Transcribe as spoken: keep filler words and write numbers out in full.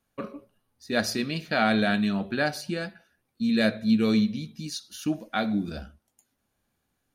Se asemeja a la neoplasia y la tiroiditis subaguda.